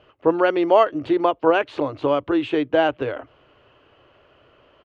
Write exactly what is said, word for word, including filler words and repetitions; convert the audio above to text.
from Remy Martin, Team Up for Excellence. So I appreciate that there.